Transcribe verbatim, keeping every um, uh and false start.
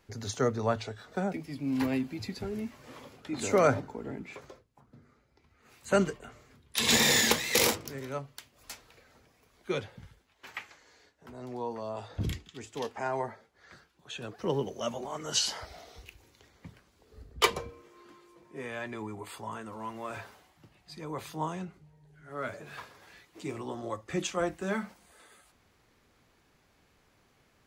To disturb the electric. Go ahead. I think these might be too tiny. These Let's are try. A quarter inch. Send it. There you go. Good. And then we'll uh, restore power. Should I put a little level on this? Yeah, I knew we were flying the wrong way. See how we're flying? All right. Give it a little more pitch right there.